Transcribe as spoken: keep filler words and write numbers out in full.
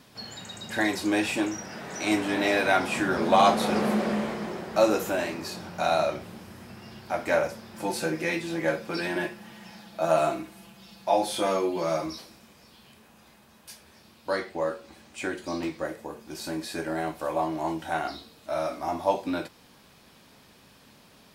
transmission, engine in it, I'm sure lots of other things. Uh, I've got a full set of gauges I got to put in it. Um, also, um, brake work. I'm sure it's going to need brake work. This thing sit around for a long, long time. Uh, I'm hoping that